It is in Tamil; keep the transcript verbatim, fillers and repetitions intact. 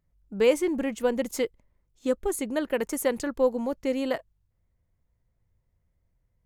பேசின் பிரிட்ஜ் வந்துடுச்சு. எப்போ சிக்னல் கிடைச்சு சென்ட்ரல் போகுமோ தெரியல.